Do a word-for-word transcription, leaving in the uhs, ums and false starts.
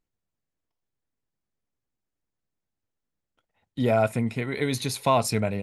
Yeah, I think it, it was just far too many